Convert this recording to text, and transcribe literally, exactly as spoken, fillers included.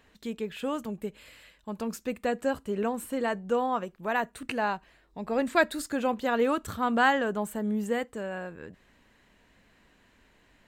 quelque chose, donc t'es, en tant que spectateur, t'es lancé là-dedans avec, voilà, toute la... Encore une fois, tout ce que Jean-Pierre Léaud trimballe dans sa musette... Euh...